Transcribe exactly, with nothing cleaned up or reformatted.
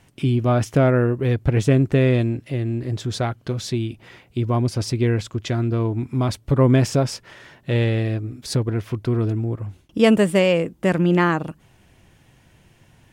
y va a estar eh, presente en, en, en sus actos y, y vamos a seguir escuchando más promesas eh, sobre el futuro del muro. Y antes de terminar,